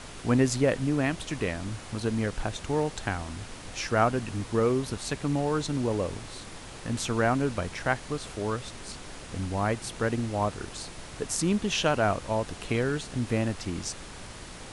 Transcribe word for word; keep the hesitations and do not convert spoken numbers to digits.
When as yet New Amsterdam was a mere pastoral town, shrouded in groves of sycamores and willows, and surrounded by trackless forests and wide-spreading waters that seemed to shut out all the cares and vanities